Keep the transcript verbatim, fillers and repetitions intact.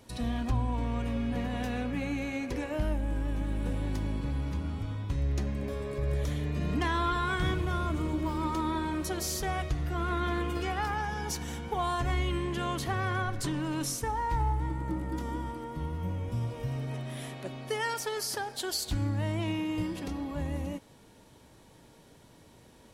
An ordinary girl. Now I'm not the one to second guess what angels have to say, but this is such a strange way.